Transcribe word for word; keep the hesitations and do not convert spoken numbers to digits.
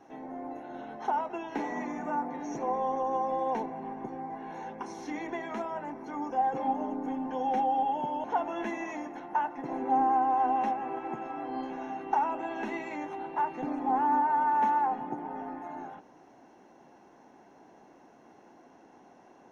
I believe I can soar. I see me running through that open door. I believe I can fly. I believe I can fly.